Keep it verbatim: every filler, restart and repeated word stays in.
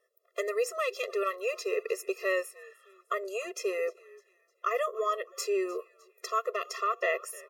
And the reason why I can't do it on YouTube is because on YouTube, I don't want to talk about topics